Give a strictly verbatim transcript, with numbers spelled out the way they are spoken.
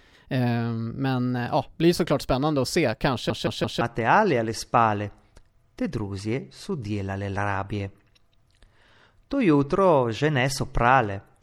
Eh, men ja, blir såklart spännande att se kanske. Mateale alle spalle, te drusie su diela le rabie. To jutro žene so prale,